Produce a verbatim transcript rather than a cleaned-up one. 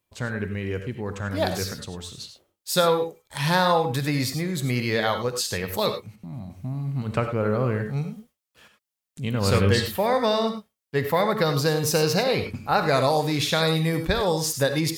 alternative media, people were turning yes. to different sources. So how do these news media outlets stay afloat? Mm-hmm. We talked about it earlier. Mm-hmm. You know what so it is. Big Pharma, Big Pharma comes in and says, hey, I've got all these shiny new pills that these